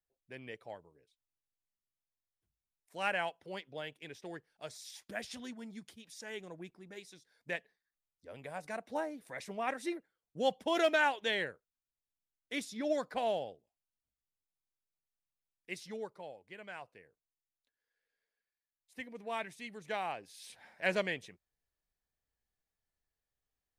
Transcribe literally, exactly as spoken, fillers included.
than Nick Harbor is. Flat out, point blank in a story, especially when you keep saying on a weekly basis that young guys got to play, freshman wide receiver. Well, put them out there. It's your call. It's your call. Get them out there. Sticking with wide receivers, guys, as I mentioned,